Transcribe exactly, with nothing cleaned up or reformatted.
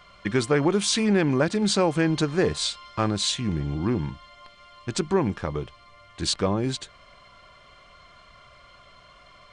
because they would have seen him let himself into this unassuming room. It's a broom cupboard, disguised